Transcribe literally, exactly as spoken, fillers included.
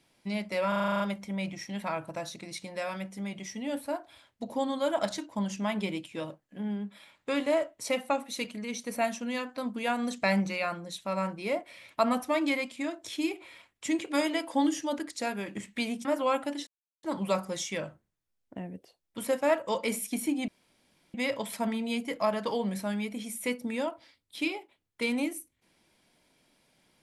devam ettirmeyi düşünüyorsan, arkadaşlık ilişkini devam ettirmeyi düşünüyorsan bu konuları açıp konuşman gerekiyor. Hmm, Böyle şeffaf bir şekilde işte sen şunu yaptın, bu yanlış, bence yanlış falan diye anlatman gerekiyor ki, çünkü böyle konuşmadıkça böyle üf- birikmez, o arkadaşından uzaklaşıyor. Evet. Bu sefer o eskisi gibi o samimiyeti arada olmuyor. Samimiyeti hissetmiyor ki Deniz